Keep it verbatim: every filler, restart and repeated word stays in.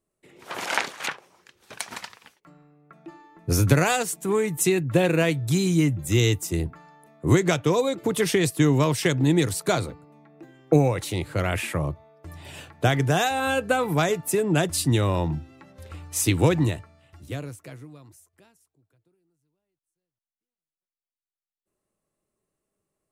Здравствуйте, дорогие дети! Вы готовы к путешествию в волшебный мир сказок? Очень хорошо. Тогда давайте начнем. Сегодня я расскажу вам сказку, которая...